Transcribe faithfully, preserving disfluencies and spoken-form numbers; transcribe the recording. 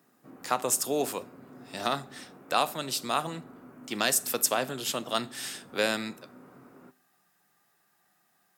Katastrophe. Ja, darf man nicht machen. Die meisten verzweifeln schon dran. Ähm,